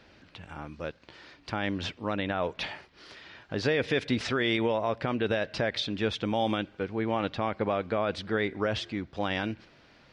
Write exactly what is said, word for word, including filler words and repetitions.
um, but time's running out. Isaiah fifty-three, well, I'll come to that text in just a moment, but we want to talk about God's great rescue plan.